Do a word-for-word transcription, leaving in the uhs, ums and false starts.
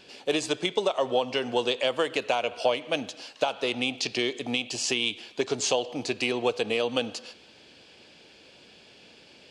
It is the people that are wondering, will they ever get that appointment that they need to do, need to see the consultant to deal with an ailment.